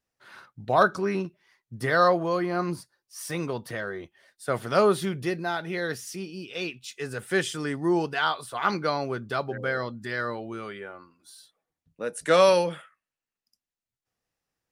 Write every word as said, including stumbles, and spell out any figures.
Barkley, Darrell Williams, Singletary. So for those who did not hear, C E H is officially ruled out. So I'm going with double barrel Darrell Williams. Let's go.